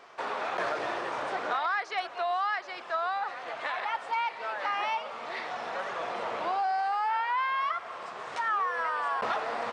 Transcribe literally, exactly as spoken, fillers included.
Ó, oh, ajeitou, ajeitou. Olha a técnica, hein?